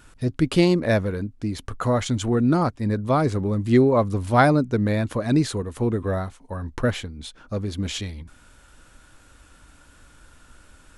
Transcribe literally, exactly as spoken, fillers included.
It became evident these precautions were not inadvisable in view of the violent demand for any sort of photograph or impressions of his machine.